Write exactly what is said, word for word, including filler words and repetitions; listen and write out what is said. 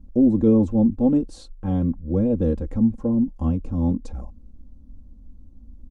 All the girls want bonnets, and where they're to come from I can't tell.